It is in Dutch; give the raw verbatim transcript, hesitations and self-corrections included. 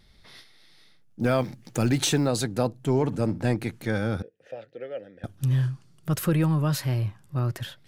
Ja, dat liedje, als ik dat hoor, dan denk ik uh, vaak terug aan hem. Ja. Ja. Wat voor jongen was hij, Wouter?